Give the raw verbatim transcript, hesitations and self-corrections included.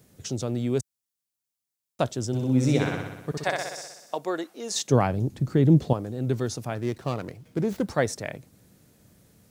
elections on the U S such as in Louisiana or Texas. Alberta is striving to create employment and diversify the economy, but is the price tag